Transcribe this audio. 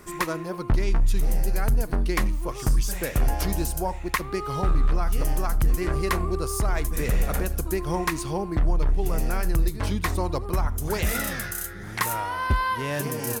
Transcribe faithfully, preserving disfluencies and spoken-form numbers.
But I never gave to you, nigga, I never gave you fucking respect. Judas walked with the big homie, block the block and then hit him with a side bet. I bet the big homie's homie wanna pull a nine and leave Judas on the block wet. Nah, yeah, nigga.